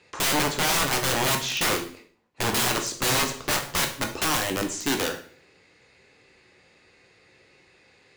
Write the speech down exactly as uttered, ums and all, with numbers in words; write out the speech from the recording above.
Promontory of the mud shake, and while the springs plucked up the pine and cedar,